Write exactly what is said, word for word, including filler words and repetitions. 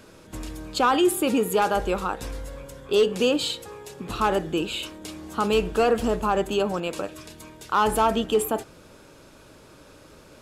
चालीस से भी ज्यादा त्योहार, एक देश भारत देश। हमें गर्व है भारतीय होने पर। आजादी के सत्तर